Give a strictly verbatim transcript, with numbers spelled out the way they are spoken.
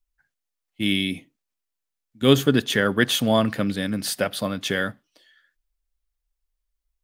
He goes for the chair. Rich Swann comes in and steps on a chair.